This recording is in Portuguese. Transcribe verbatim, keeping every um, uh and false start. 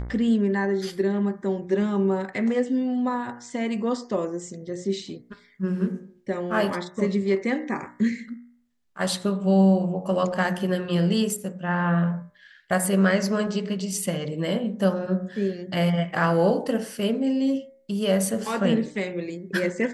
crime, nada de drama, tão drama. É mesmo uma série gostosa, assim, de assistir. Uhum. Então, Ai, que acho que você bom. devia tentar. Acho que eu vou, vou colocar aqui na minha lista para para ser mais uma dica de série, né? Então, Sim. é, a outra Family e essa Modern Friend. Family. E essa é